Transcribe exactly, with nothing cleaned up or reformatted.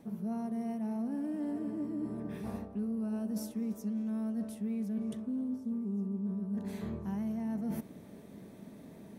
far that I went. Blue are the streets and all the trees are too. I have a